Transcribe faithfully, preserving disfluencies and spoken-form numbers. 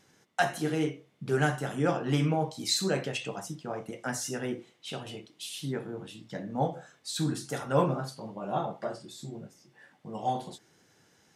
attirer de l'intérieur l'aimant qui est sous la cage thoracique, qui aura été inséré chirurgicalement sous le sternum, hein, cet endroit-là, on passe dessous, on, a, on le rentre